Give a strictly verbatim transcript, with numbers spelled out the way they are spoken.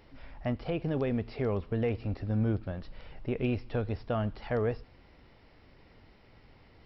and taken away materials relating to the movement. The East Turkestan terrorists